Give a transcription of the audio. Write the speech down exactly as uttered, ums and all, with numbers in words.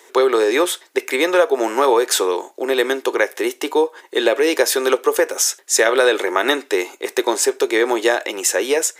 pueblo de Dios, describiéndola como un nuevo éxodo, un elemento característico en la predicación de los profetas. Se habla del remanente, este concepto que vemos ya en Isaías